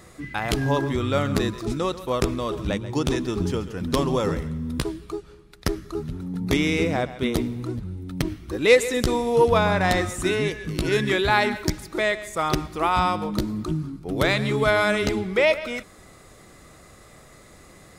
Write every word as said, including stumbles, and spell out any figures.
I hope you learned it note for note like good little children. Don't worry. Be happy. Listen to what I say. In your life, expect some trouble. But when you worry, you make it.